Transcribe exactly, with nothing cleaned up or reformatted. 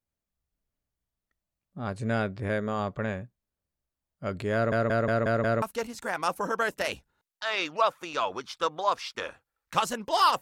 આજના અધ્યાયમાં આપણે અગિયાર Get his grandma for her birthday. Hey, Ruffio, it's the Bluffster. Cousin Bluff!